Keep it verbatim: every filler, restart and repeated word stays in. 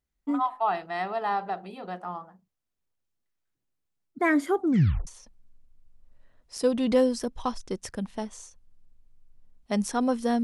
นอกบ่อยไหมเวลาแบบไม่อยู่กับตองอะ นางชอบ So do those apostates confess, and some of them